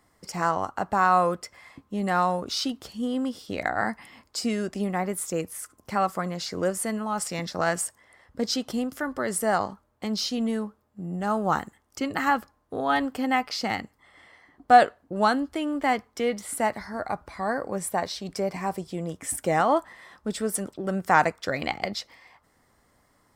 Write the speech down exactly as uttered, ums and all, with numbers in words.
tell about, you know, she came here to the United States, California. She lives in Los Angeles, but she came from Brazil and she knew no one, didn't have one connection. But one thing that did set her apart was that she did have a unique skill, which was lymphatic drainage.